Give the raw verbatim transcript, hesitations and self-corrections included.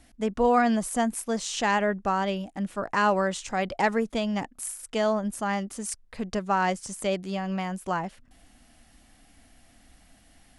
They bore in the senseless, shattered body, and for hours tried everything that skill and sciences could devise to save the young man's life.